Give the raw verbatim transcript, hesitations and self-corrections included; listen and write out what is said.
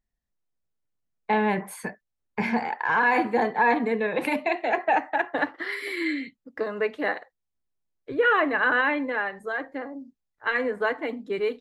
Evet. Aynen, aynen öyle. Bu konudaki yani aynen zaten aynen zaten gerek